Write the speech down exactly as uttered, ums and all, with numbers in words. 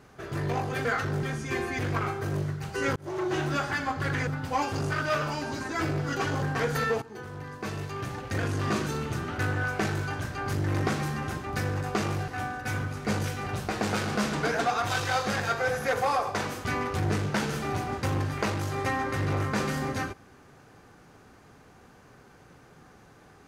Hochlieder, Monsieur Firma, c'est pour le Heimatpédé, on vous adore, on vous aime toujours. Merci beaucoup. Merci. Merhaba Ahmet Gazi, applaudissez fort.